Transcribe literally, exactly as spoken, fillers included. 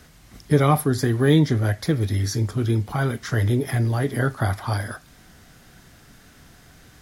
It offers a range of activities including pilot training and light aircraft hire.